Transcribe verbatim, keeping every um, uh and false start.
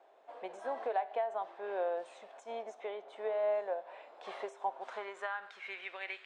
Mais disons que la case un peu euh, subtile, spirituelle, euh, qui fait se rencontrer les âmes, qui fait vibrer les